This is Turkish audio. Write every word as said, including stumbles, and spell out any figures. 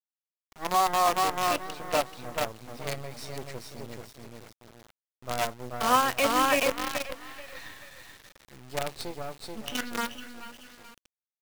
Aman abi. Şimdi aklıma geldi. D M X'i de çok iyi. Bayağı bu. Aa evet. Gerçek gerçek.